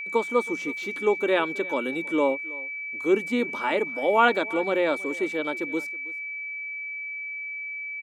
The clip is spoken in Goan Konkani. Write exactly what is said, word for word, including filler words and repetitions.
कसलो सुशिक्षीत लोक रे आमचे कॉलनींतलो. गरजेभायर बोवाळ घातलो मरे ह्या असोसिएशनाचे बस